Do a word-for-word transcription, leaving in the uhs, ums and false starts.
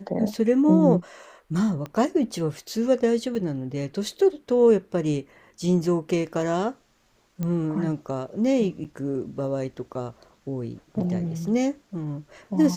て。それも、うん。まあ若いうちは普通は大丈夫なので、年取るとやっぱり腎臓系から、うん、はい。なんかね、行く場合とか多いみたいですうん。ね。うん。でも